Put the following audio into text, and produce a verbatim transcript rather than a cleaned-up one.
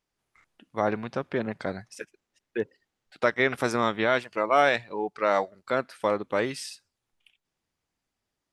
Vale muito a pena, cara. Cê- cê- Tu tá querendo fazer uma viagem pra lá, é? Ou pra algum canto fora do país?